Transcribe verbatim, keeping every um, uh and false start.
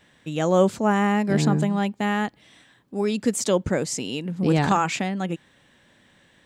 a yellow flag or mm. something like that, where you could still proceed with yeah. caution, like a